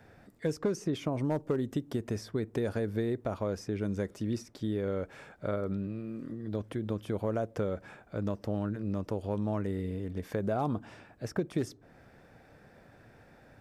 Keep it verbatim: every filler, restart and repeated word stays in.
Est-ce que ces changements politiques qui étaient souhaités, rêvés par euh, ces jeunes activistes qui, euh, euh, dont, tu, dont tu relates euh, dans, ton, dans ton roman Les, les faits d'armes, est-ce que tu espères